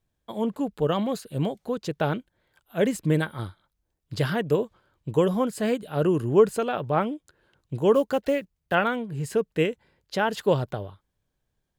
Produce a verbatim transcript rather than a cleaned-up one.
ᱩᱱᱠᱩ ᱯᱚᱨᱟᱢᱚᱥ ᱮᱢᱚᱜ ᱠᱚ ᱪᱮᱛᱟᱱ ᱟᱹᱲᱤᱥ ᱢᱮᱱᱟᱜᱼᱟ ᱡᱟᱦᱟᱸᱭ ᱫᱚ ᱜᱚᱲᱦᱚᱱ ᱥᱟᱹᱦᱤᱡ ᱟᱹᱨᱩ ᱨᱩᱣᱟᱹᱲ ᱥᱟᱞᱟᱜ ᱵᱟᱝ ᱜᱚᱲᱚ ᱠᱟᱛᱮ ᱴᱟᱲᱟᱝ ᱦᱤᱥᱟᱹᱵᱛᱮ ᱪᱟᱨᱡ ᱠᱚ ᱦᱟᱛᱟᱣᱟ ᱾